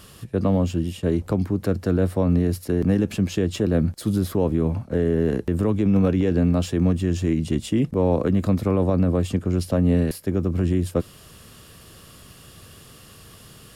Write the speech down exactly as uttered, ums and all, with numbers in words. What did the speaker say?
Wiadomo, że dzisiaj komputer, telefon jest najlepszym przyjacielem, w cudzysłowie, wrogiem numer jeden naszej młodzieży i dzieci, bo niekontrolowane właśnie korzystanie z tego dobrodziejstwa